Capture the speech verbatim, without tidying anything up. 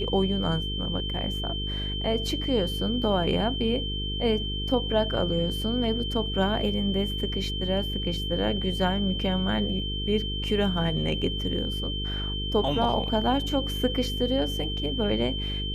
bir oyun aslına bakarsan. E, çıkıyorsun doğaya, bir e, toprak alıyorsun ve bu toprağı elinde sıkıştıra sıkıştıra güzel, mükemmel bir küre haline getiriyorsun. Toprağı Allah Allah. O kadar çok sıkıştırıyorsun ki böyle